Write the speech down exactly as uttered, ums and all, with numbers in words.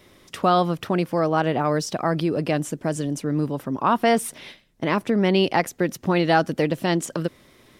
twelve of twenty-four allotted hours to argue against the president's removal from office. And after many experts pointed out that their defense of the